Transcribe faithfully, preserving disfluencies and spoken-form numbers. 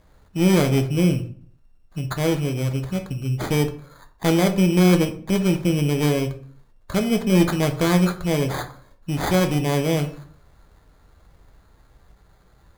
Nora was me, and told her what had happened, and said, I love you more than everything in the world. Come with me to my father's palace, you shall be my wife.